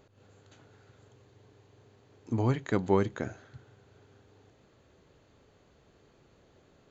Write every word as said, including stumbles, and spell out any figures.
борька борька